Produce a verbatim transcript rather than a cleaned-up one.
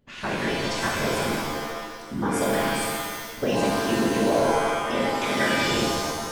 Hybrid metabolism, muscle mass, plays a huge role in energy